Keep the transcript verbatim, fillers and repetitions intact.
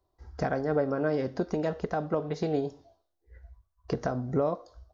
Caranya bagaimana? Yaitu tinggal kita blok di sini. Kita blok